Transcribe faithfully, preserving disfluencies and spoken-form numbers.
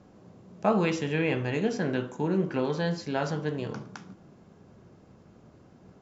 Parkway Surgery and Medical Centre Cooling Close and Silat Avenue